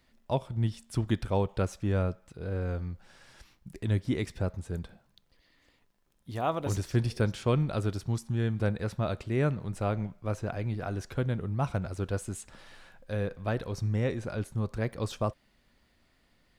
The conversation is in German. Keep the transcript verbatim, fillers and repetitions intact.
auch nicht zugetraut, dass wir ähm, Energieexperten sind. Ja, aber das... Und das finde ich dann schon, also das mussten wir ihm dann erstmal erklären und sagen, was wir eigentlich alles können und machen. Also dass es äh, weitaus mehr ist als nur Dreck aus Schwarz.